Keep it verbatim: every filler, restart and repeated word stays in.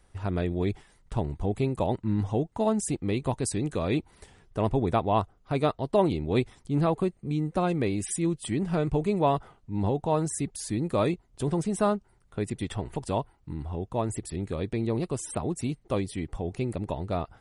係咪會同普京講唔好干涉美國嘅選舉？特朗普回答話係噶，我當然會。然後佢面帶微笑轉向普京話唔好干涉選舉，總統先生。佢接住重複咗唔好干涉選舉，並用一個手指對住普京咁講噶。